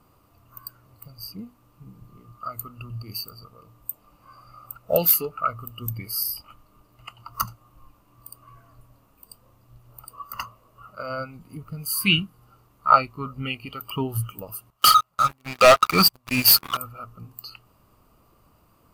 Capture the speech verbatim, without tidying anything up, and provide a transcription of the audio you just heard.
You can see I could do this as well. Also I could do this, and you can see I could make it a closed loft, and in that case this would have happened.